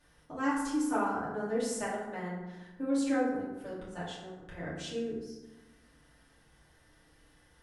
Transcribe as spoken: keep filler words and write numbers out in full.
Last, he saw another set of men who were struggling for the possession of a pair of shoes.